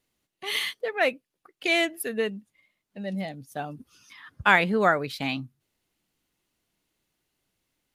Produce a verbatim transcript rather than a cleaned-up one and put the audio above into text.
They're like kids and then and then him. So all right, who are we, Shane?